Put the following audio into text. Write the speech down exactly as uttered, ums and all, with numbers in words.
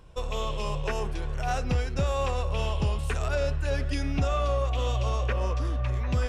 О-о-о, где родной дом, все это кино.